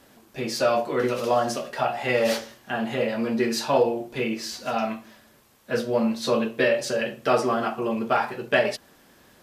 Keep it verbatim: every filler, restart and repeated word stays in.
piece. So I've already got the lines that I cut here and here. I'm going to do this whole piece um, as one solid bit, so it does line up along the back at the base.